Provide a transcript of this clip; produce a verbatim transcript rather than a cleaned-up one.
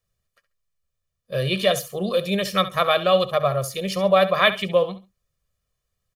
یکی از فروع دینشون هم تولا و تبرسی، یعنی شما باید با هر کی با